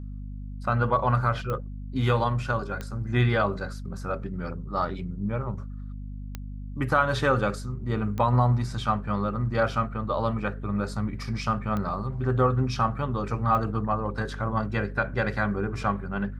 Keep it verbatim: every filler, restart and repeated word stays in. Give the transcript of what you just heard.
Sen de ba- ona karşı iyi olan bir şey alacaksın. Lilia alacaksın mesela, bilmiyorum. Daha iyi mi bilmiyorum ama. Bir tane şey alacaksın. Diyelim banlandıysa şampiyonların. Diğer şampiyonu da alamayacak durumdaysan bir üçüncü şampiyon lazım. Bir de dördüncü şampiyon da çok nadir durumlarda ortaya çıkarman gereken, gereken böyle bir şampiyon. Hani